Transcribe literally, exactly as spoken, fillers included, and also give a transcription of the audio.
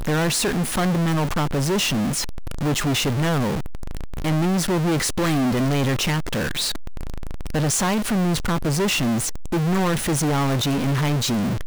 there are certain fundamental propositions which we should know, and these will be explained in later chapters. But aside from these propositions, ignore physiology and hygiene.